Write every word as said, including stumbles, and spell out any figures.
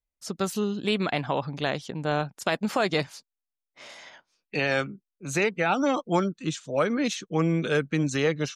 so ein bisschen Leben einhauchen gleich in der zweiten Folge. Äh, sehr gerne und ich freue mich und äh, bin sehr gespannt.